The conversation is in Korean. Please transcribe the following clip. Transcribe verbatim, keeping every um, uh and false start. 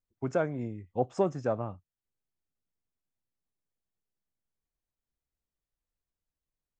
보장이 없어지잖아.